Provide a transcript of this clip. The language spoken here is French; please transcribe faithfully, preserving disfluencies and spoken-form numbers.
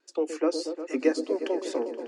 Gaston Floss et Gaston Tongson.